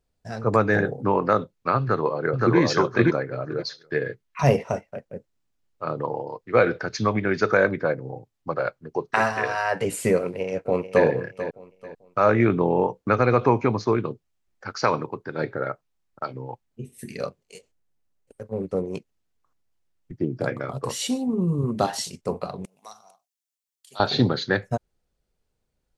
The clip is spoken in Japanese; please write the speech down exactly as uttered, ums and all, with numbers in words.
なん赤羽かこの、なん、なんだろう、あれう、は古い商店街があるらしくて、はいはいはいはい。あの、いわゆる立ち飲みの居酒屋みたいのもまだ残っていて、ああ、ですよね。本え当え、ああいうのを、なかなか東京もそういうのたくさんは残ってないから、あの、ですよね。本当に。見てみたなんか、あと、いなと。新橋とかも、まあ、結あ、新構、橋ね。